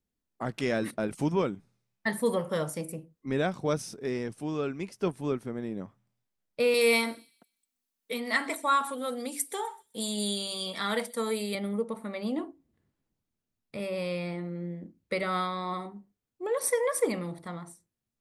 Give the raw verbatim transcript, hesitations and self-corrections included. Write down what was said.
¿A qué? ¿Al, al fútbol? Al fútbol juego, sí, sí. Mirá, ¿jugás eh, fútbol mixto o fútbol femenino? Eh, en- Antes jugaba fútbol mixto y ahora estoy en un grupo femenino. Eh, pero no sé, no sé qué me gusta más.